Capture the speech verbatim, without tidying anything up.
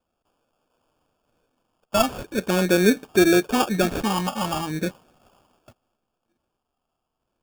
L'offre est endémique de l'État d'Anne en Inde.